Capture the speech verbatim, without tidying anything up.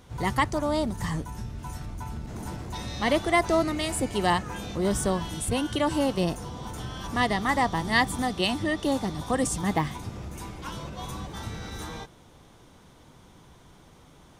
ラカトロへ向かう。マレクラ島の面積はおよそにせんキロへいべい。まだまだバヌアツの原風景が残る島だ。